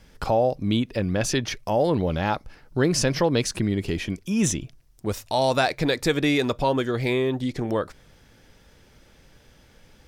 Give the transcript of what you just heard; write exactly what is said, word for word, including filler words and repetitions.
Call, meet, and message all in one app, RingCentral makes communication easy. With all that connectivity in the palm of your hand, you can work